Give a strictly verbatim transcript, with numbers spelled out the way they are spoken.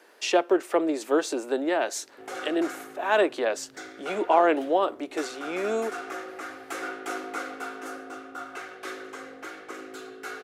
shepherd from these verses, then yes, an emphatic yes, you are in want because you